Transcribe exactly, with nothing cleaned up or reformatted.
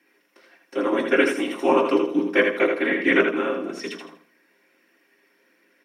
Това е много интересно и хората около теб как реагират на, на всичко.